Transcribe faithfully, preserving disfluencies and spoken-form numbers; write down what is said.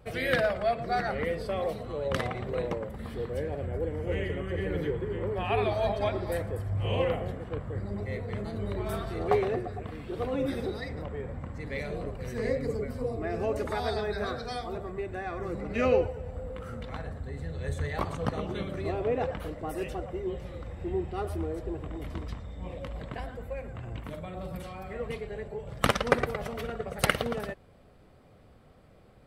Sí, voy a buscar acá. El sábado lo traen a mi abuela, no sé, no sé, no sé. Ahora lo voy a jugar. Ahora. Yo estamos difíciles. Sí, pega duro. Mejor que pasa la mitad. No le conviene a bro. Yo. Para, te estoy diciendo, eso ya pasó cada uno en frío. Mira, empaté el partido. Tuve un taxi, me debiste meter con el chico. ¿Tanto fueron? ¿Qué es lo que hay que tener? Un corazón grande para sacar cura de...